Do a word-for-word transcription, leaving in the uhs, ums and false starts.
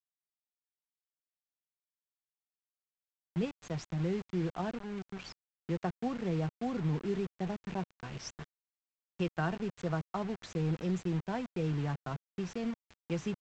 Metsästä löytyy arvoitus, jota Kurre ja Kurnu yrittävät ratkaista. He tarvitsevat avukseen ensin taiteilija Tattisen ja sitten